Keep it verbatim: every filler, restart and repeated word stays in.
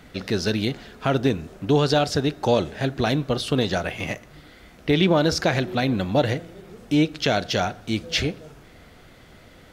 के जरिए हर दिन दो हज़ार से अधिक कॉल हेल्पलाइन पर सुने जा रहे हैं। टेलीमानस का हेल्पलाइन नंबर है एक चार चार एक छः।